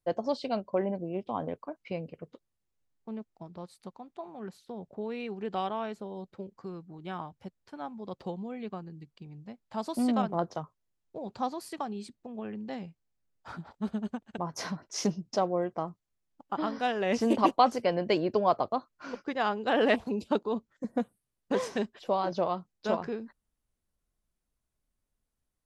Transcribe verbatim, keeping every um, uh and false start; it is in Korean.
네다섯 시간 걸리는 거 일도 아닐걸? 비행기로도? 그러니까 나 진짜 깜짝 놀랐어. 거의 우리나라에서 동, 그 뭐냐 베트남보다 더 멀리 가는 느낌인데? 다섯 응, 시간 맞아. 어, 다섯 시간 이십 분 걸린대. 맞아. 진짜 멀다. 아, 안 갈래. 진 다 빠지겠는데, 이동하다가? 어, 그냥 안 갈래. 안 가고. 좋아, 좋아, 나 좋아. 그